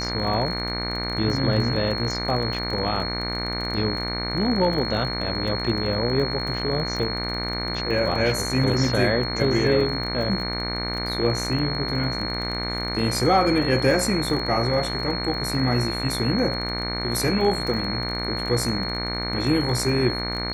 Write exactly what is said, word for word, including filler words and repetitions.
pessoal. E os mais uhum. velhos falam, tipo, ah, eu não vou mudar, é a minha opinião e eu vou continuar assim. Tipo, é, é a síndrome de Gabriel. E, é. Sou assim e vou continuar assim. Tem esse lado, né? E até assim, no seu caso, eu acho que até um pouco assim mais difícil ainda, porque você é novo também, né? Então, tipo assim, imagine você